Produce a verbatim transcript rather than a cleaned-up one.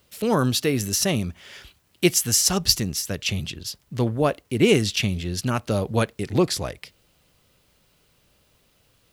form stays the same. It's the substance that changes. The what it is changes, not the what it looks like.